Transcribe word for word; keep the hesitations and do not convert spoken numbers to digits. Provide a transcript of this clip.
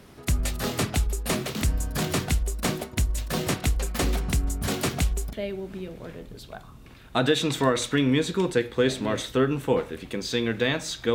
They will be awarded as well. Auditions for our spring musical take place March third and fourth. If you can sing or dance, go